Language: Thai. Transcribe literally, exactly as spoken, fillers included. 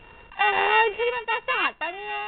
เออที่มันประสาทปะเนี่ย